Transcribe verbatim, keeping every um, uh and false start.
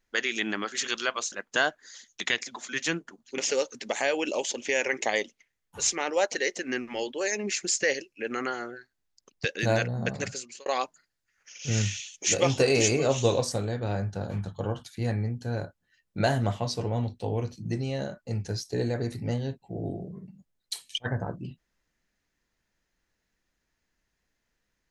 بالي لان ما فيش غير لعبه أصلاً لعبتها اللي كانت ليج اوف ليجند، وفي نفس الوقت كنت بحاول اوصل فيها الرانك عالي. بس مع الوقت لقيت ان الموضوع يعني مش مستاهل، لان انا كنت لا نر- لا. بتنرفز بسرعه. مم. مش لا انت باخد ايه مش ب... ايه افضل اصلا لعبة انت انت قررت فيها ان انت مهما حصل ومهما اتطورت الدنيا انت ستيل اللعبة دي في دماغك ومفيش حاجة تعديها؟